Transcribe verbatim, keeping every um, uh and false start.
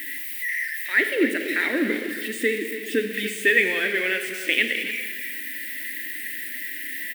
I think it's a power move, just to, to be sitting while everyone else is standing.